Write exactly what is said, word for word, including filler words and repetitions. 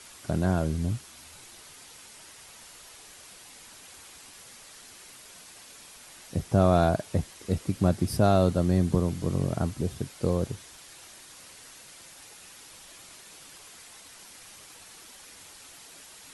cannabis, ¿no? Estaba estigmatizado también por, por amplios sectores.